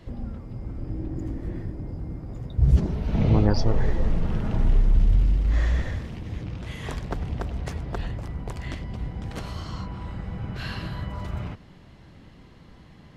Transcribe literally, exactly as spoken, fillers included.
Demonios, güey.